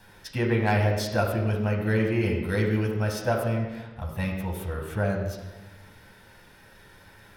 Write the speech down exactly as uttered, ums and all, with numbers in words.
Thanksgiving, I had stuffing with my gravy and gravy with my stuffing. I'm thankful for friends.